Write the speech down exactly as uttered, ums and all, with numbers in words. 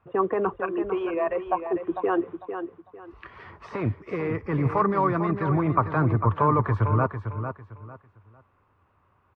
que nos permite llegar a estas conclusiones. Sí, eh, el informe obviamente es muy impactante por todo lo que se relata.